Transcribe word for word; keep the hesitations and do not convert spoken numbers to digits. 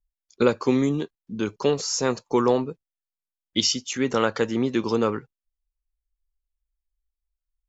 La commune de Cons-Sainte-Colombe est située dans l'académie de Grenoble.